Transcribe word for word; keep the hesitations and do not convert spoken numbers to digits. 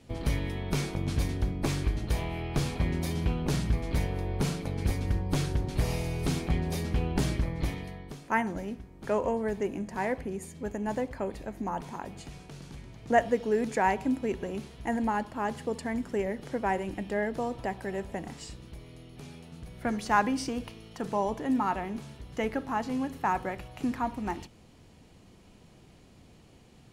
Finally, go over the entire piece with another coat of Mod Podge. Let the glue dry completely and the Mod Podge will turn clear, providing a durable decorative finish. From shabby chic to bold and modern, decoupaging with fabric can complement